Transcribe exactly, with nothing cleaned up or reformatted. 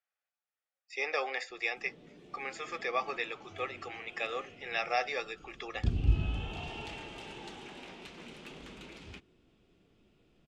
Siendo aún estudiante, comenzó su trabajo de locutor y comunicador en la Radio Agricultura.